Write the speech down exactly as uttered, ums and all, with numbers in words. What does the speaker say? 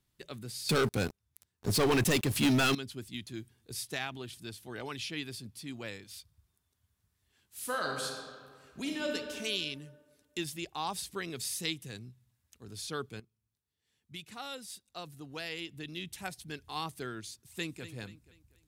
of the serpent. And so I want to take a few moments with you to establish this for you. I want to show you this in two ways. First, we know that Cain is the offspring of Satan, or the serpent, because of the way the New Testament authors think of him.